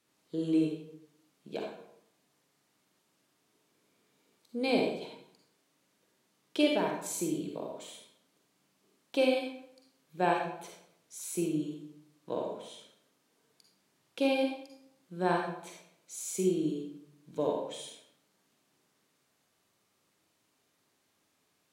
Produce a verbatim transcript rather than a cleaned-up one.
li, ja. Neljä. Kevätsiivous. Kevätsiivous. Kevätsiivous.